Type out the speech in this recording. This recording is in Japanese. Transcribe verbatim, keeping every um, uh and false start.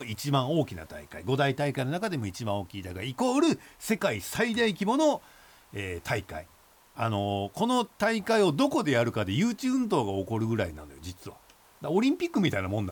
一番大きな大会、ご大大会の中でも一番大きい大会イコール世界最大規模の、えー、大会。あのー、この大会をどこでやるかで誘致運動が起こるぐらいなのよ実は。だオリンピックみたいなもんだ。